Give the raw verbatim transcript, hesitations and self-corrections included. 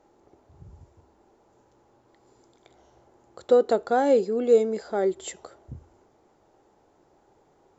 кто такая юлия михальчик